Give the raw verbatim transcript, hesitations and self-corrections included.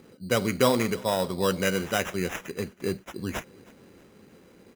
that we don't need to follow the word, and that it is actually a, it, it